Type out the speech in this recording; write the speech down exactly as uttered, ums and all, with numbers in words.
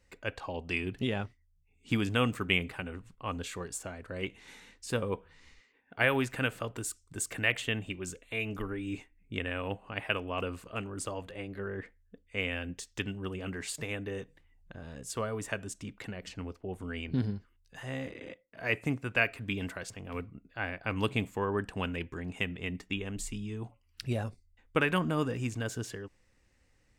a tall dude. Yeah. He was known for being kind of on the short side, right? So I always kind of felt this this connection. He was angry, you know. I had a lot of unresolved anger and didn't really understand it. Uh, so I always had this deep connection with Wolverine. Mm-hmm. I, I think that that could be interesting. I would. I, I'm looking forward to when they bring him into the M C U. Yeah. But I don't know that he's necessarily